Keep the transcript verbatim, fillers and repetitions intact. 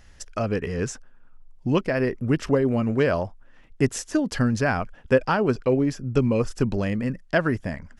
of it is, look at it which way one will, it still turns out that I was always the most to blame in everything.